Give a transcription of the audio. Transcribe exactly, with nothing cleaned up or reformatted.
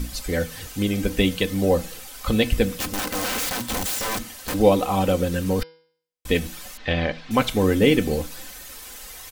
sphere, meaning that they get more connected to the world out of an emotive, uh, much more relatable.